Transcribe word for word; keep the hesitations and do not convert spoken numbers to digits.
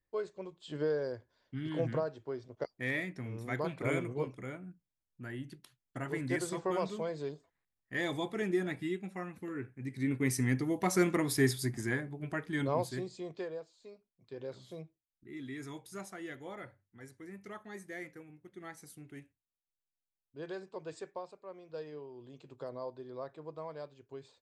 Depois, quando tu tiver de comprar Uhum. depois, no caso. É, então, tu Hum, vai bacana. comprando, Go- comprando. Daí, tipo, pra Gostei vender das só quando. informações aí. É, eu vou aprendendo aqui, conforme for adquirindo conhecimento, eu vou passando pra você, se você quiser, vou compartilhando com Não, sim, você. sim, interessa sim. Interessa sim. Beleza, eu vou precisar sair agora, mas depois a gente troca mais ideia, então vamos continuar esse assunto aí. Beleza, então, daí você passa pra mim daí o link do canal dele lá que eu vou dar uma olhada depois.